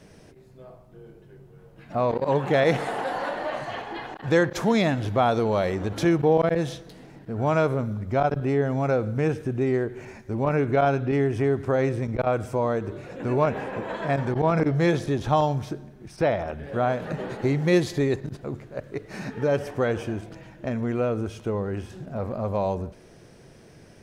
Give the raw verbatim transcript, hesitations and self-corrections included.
He's not doing too well. Oh, okay. They're twins, by the way, the two boys. One of them got a deer and one of them missed a deer. The one who got a deer is here praising God for it. The one, and the one who missed is home sad, right? He missed it. Okay, that's precious. And we love the stories of, of all the